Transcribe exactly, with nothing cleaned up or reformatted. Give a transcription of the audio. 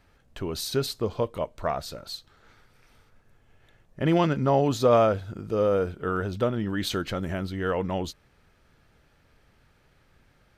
to assist the hookup process. Anyone that knows uh, the or has done any research on the Hensel Yarrow knows